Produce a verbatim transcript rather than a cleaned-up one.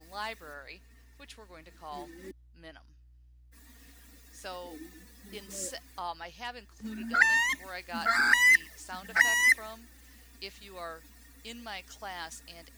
library, which we're going to call minim. So in, um, I have included a link where I got the sound effect from. If you are in my class and